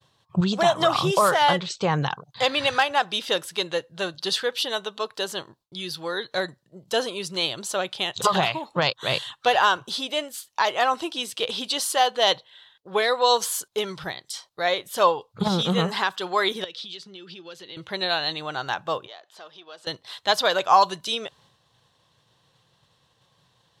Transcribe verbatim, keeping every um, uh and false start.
read well, that no, wrong he or said, understand that. I mean, it might not be Felix. Again, the, the description of the book doesn't use word or doesn't use names, so I can't tell. Okay, right, right. But um, he didn't. I, I don't think he's. He just said that werewolves imprint, right? So he mm-hmm. didn't have to worry. He like he just knew he wasn't imprinted on anyone on that boat yet, so he wasn't. That's why, like all the demon.